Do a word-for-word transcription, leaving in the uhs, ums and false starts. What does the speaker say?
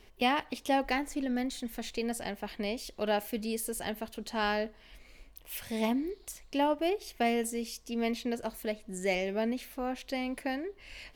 Ja, ich glaube, ganz viele Menschen verstehen das einfach nicht oder für die ist das einfach total fremd, glaube ich, weil sich die Menschen das auch vielleicht selber nicht vorstellen können.